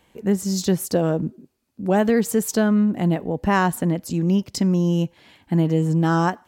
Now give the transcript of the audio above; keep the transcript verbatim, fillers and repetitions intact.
This is just a weather system and it will pass and it's unique to me and it is not